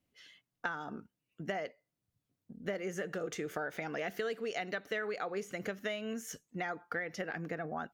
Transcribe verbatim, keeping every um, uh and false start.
um, that that is a go-to for our family. I feel like we end up there. We always think of things. Now, granted, I'm going to want